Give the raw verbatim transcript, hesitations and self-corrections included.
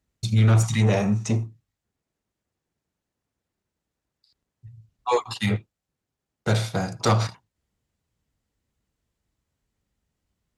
sui nostri denti. Ok, perfetto.